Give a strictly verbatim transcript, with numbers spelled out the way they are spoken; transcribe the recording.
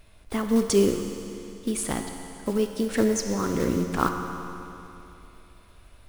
"That will do," he said, awaking from his wandering thought.